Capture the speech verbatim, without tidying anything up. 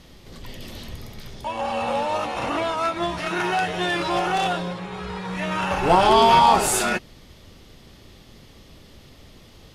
와, 씨.